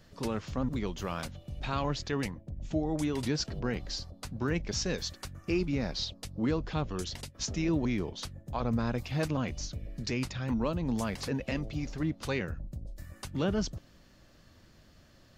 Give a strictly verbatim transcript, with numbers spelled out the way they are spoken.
front-wheel drive, power steering, four-wheel disc brakes, brake assist, A B S, wheel covers, steel wheels, automatic headlights, daytime running lights and M P three player. Let us